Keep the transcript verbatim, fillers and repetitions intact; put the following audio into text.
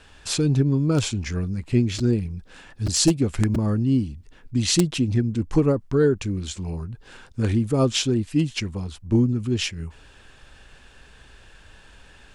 Send him a messenger in the king's name, and seek of him our need, beseeching him to put up prayer to his lord, that he vouchsafe each of us boon of issue.